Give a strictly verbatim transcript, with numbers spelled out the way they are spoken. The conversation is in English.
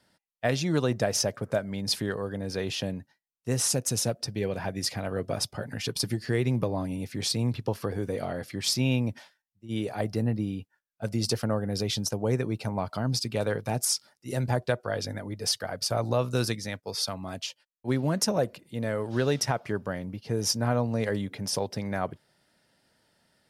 as you really dissect what that means for your organization, this sets us up to be able to have these kind of robust partnerships. If you're creating belonging, if you're seeing people for who they are, if you're seeing the identity of these different organizations, the way that we can lock arms together, that's the impact uprising that we describe. So I love those examples so much. We want to like, you know, really tap your brain, because not only are you consulting now, but